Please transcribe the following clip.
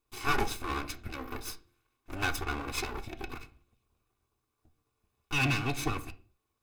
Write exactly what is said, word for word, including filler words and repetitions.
Skills for entrepreneurs, and that's what I want to share with you today. I'm Alex Murphy.